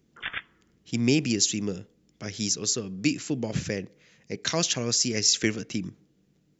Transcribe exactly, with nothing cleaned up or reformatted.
He may be a swimmer but he is also a big football fan and counts Chelsea as his favourite team